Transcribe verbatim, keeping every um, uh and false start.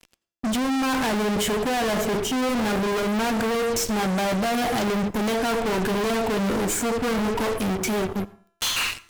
Juma alimchukua rafikiye na Bi Margaret na baadaye alimpeleka kuogelea kwenye ufukwe huko Entebbe.